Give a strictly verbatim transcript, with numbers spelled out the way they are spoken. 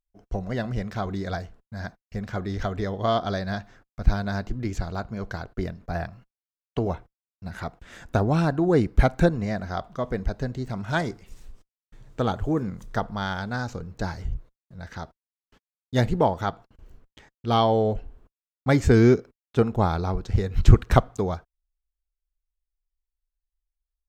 ผมก็ยังไม่เห็นข่าวดีอะไรนะฮะเห็นข่าวดีข่าวเดียวก็อะไรนะประธานาธิบดีสหรัฐมีโอกาสเปลี่ยนแปลงตัวนะครับแต่ว่าด้วยแพทเทิร์นนี้นะครับก็เป็นแพทเทิร์นที่ทำให้ตลาดหุ้นกลับมาน่าสนใจนะครับอย่างที่บอกครับเราไม่ซื้อจนกว่าเราจะเห็นจุดขับตัว